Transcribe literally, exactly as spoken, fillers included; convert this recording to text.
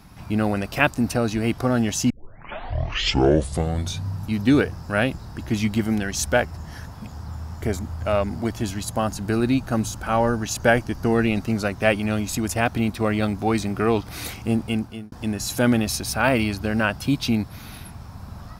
You know, when the captain tells you, hey, put on your seat cell phones, you do it, right? Because you give him the respect. Because um, with his responsibility comes power, respect, authority, and things like that. You know, you see what's happening to our young boys and girls in, in, in, in this feminist society is they're not teaching